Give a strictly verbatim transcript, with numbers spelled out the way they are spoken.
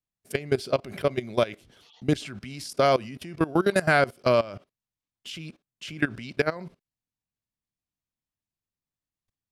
famous up and coming like Mister Beast style YouTuber. We're gonna have uh cheat cheater beatdown.